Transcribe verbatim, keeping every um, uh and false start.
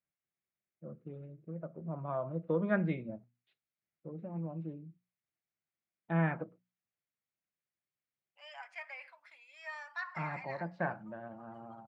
Rồi thì thế là cũng hòm hòm đấy. Tối mình ăn gì nhỉ? Tối sẽ ăn món gì? À, c Thế ở trên đấy không khí, ơ, mát mẻ À, hay có là đặc sản, à